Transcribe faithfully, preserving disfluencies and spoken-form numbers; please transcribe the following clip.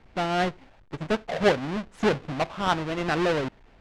ตายเดี๋ยวฉันจะขนส่วนหิมพานต์ไว้ในนั้นเลย